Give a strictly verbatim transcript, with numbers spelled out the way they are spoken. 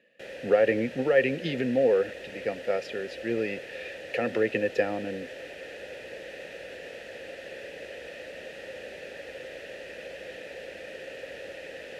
writing writing even more to become faster. It's really kind of breaking it down. And